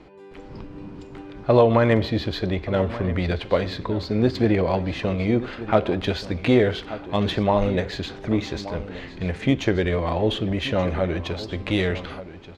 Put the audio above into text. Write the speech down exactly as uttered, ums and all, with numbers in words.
Hello, my name is Yusuf Sadiq and I'm from B-Dutch Bicycles. In this video I'll be showing you how to adjust the gears on the Shimano Nexus three system. In a future video I'll also be showing how to adjust the gears